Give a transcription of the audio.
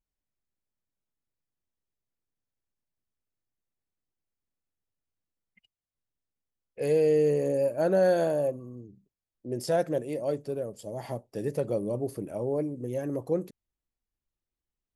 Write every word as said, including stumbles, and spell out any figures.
إيه، انا من ساعه ما الاي اي طلع بصراحه ابتديت اجربه في الاول، يعني ما كنت